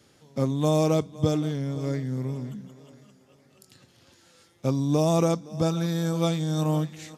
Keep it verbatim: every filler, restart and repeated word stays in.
الله رب لي غيرك، الله رب لي غيرك،